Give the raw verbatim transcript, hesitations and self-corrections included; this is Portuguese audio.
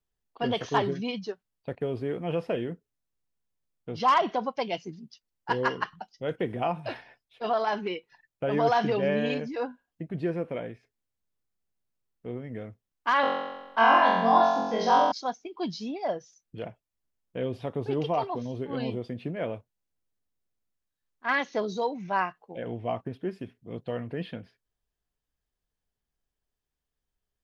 Quando Sim, é que sai o usei, vídeo? só que eu usei. Não, já saiu. Eu, Já? Então eu vou pegar esse vídeo. eu, vai pegar? Eu vou lá ver. Eu Saiu, vou acho lá que ver o é vídeo. cinco dias atrás, se eu não me engano. Ah, ah, nossa, você já lançou há cinco dias? Já. Eu, só que eu usei Por o que que eu vácuo, não eu não usei, eu não usei o fui? sentinela. Ah, você usou o vácuo. É o vácuo em específico. O Thor não tem chance.